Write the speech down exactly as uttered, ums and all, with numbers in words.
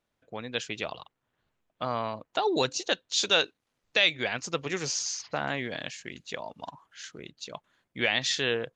国内的水饺了。嗯，但我记得吃的带圆字的不就是三元水饺吗？水饺圆是